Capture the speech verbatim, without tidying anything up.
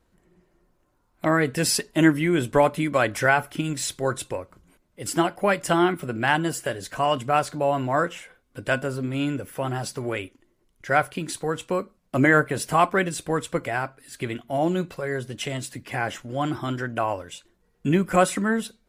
All right, this interview is brought to you by DraftKings Sportsbook. It's not quite time for the madness that is college basketball in March, but that doesn't mean the fun has to wait. DraftKings Sportsbook, America's top-rated sportsbook app, is giving all new players the chance to cash one hundred dollars. New customers